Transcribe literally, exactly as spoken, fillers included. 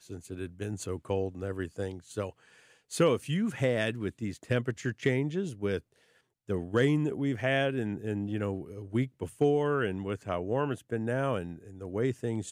since it had been so cold and everything. So, so if you've had with these temperature changes, with the rain that we've had in, in, you know, a week before, and with how warm it's been now, and, and the way things